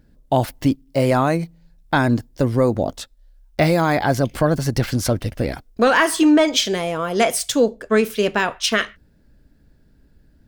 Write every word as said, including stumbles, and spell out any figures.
of the A I and the robot. A I as a product is a different subject, but yeah. Well, as you mention A I, let's talk briefly about Chat